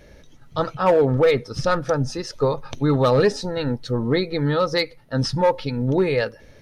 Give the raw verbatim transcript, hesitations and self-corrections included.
On our way to San Francisco, we were listening to reggae music and smoking weed.